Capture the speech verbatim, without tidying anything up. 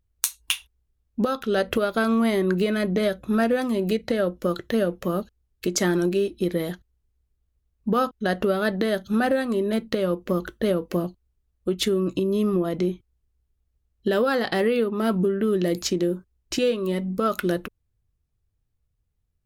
Bok latwak angwen gin adek ma rangigi te opok te opok kicanogi i rek. Bok latwak adek ma rangine te opok te opok ocung inyim wadi. Lawala aryo ma bulu lacido tye inget bok latwak